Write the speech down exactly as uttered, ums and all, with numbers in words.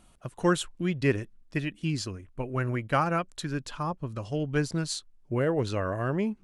Of course, we did it, did it easily, but when we got up to the top of the whole business, where was our army?